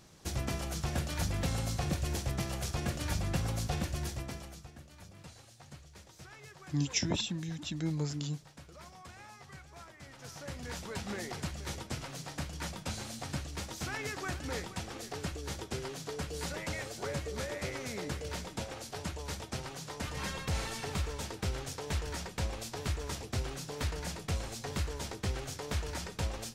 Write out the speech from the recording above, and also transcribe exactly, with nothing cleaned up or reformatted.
Ничего себе у тебя мозги.